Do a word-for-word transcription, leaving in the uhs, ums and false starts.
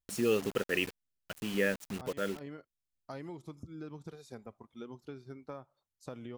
ha sido tu preferido? Así ya sin importar. A mí, a mí me, a mí me gustó el Xbox trescientos sesenta porque el Xbox trescientos sesenta salió